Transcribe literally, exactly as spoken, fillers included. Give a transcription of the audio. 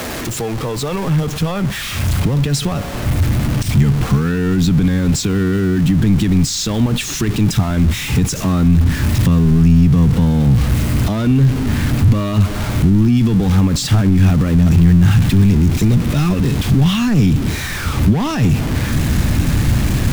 The phone calls, I don't have time. Well, guess what? Your prayers have been answered. You've been giving so much freaking time. It's unbelievable. Unbelievable how much time you have right now, and you're not doing anything about it. Why? Why?